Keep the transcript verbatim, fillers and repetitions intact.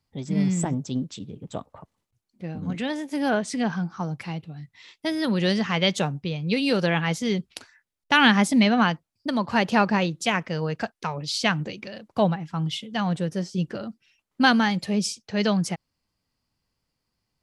所以这是善经济的一个状况。对、嗯，我觉得是这个是个很好的开端，但是我觉得是还在转变，因为有的人还是，当然还是没办法那么快跳开以价格为导向的一个购买方式，但我觉得这是一个慢慢推推动起来。